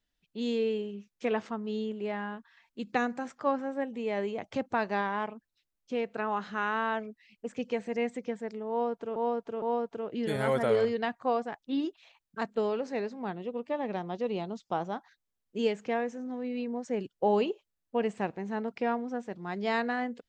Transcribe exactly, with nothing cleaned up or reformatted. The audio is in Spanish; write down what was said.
y que la familia y tantas cosas del día a día que pagar, que trabajar, es que hay que hacer esto, hay que hacer lo otro, otro, otro, y Sí, uno es no ha salido agotador. de una cosa y a todos los seres humanos, yo creo que a la gran mayoría nos pasa, y es que a veces no vivimos el hoy por estar pensando qué vamos a hacer mañana, dentro